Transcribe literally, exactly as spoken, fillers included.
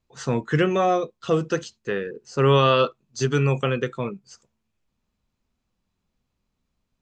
その車買うときって、それは自分のお金で買うんですか？